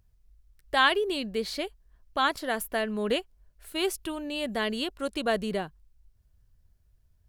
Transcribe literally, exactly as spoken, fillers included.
তাঁরই নির্দেশে পাঁচ রাস্তার মোড়ে ফেস্টুন নিয়ে দাঁড়িয়ে প্রতিবাদীরা